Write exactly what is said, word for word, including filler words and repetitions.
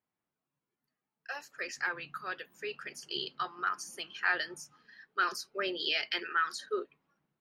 Earthquakes are recorded frequently on Mount Saint Helens, Mount Rainier, and Mount Hood.